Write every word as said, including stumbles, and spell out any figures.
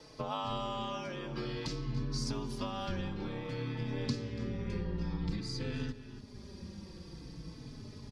Far away, so far away, you said.